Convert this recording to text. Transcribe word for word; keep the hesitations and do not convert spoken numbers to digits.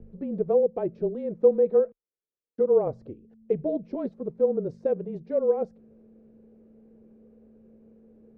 being developed by Chilean filmmaker Jodorowsky. A bold choice for the film in the seventies, Jodorowsky